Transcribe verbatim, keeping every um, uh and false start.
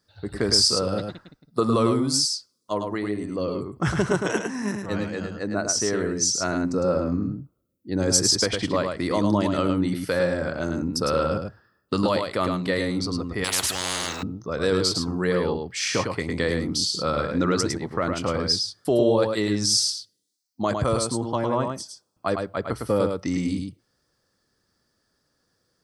because uh, the lows are really low in, right, in, in, in that series, and um, you know, especially like the online only fare and uh, the light gun games on the P S one. Like there were some real shocking games uh, in the Resident Evil franchise. Four is my personal highlight. I, I preferred the